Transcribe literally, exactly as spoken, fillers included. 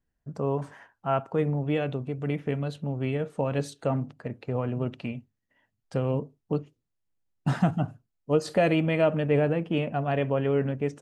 तो आपको एक मूवी याद होगी, बड़ी फेमस मूवी है फॉरेस्ट गंप करके, हॉलीवुड की। तो उस उसका रीमेक आपने देखा था कि हमारे बॉलीवुड में किस